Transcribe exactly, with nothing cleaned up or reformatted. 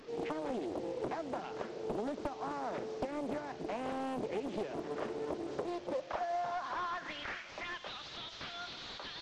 Kelly, Ebba, Melissa R, Sandra, and Asia.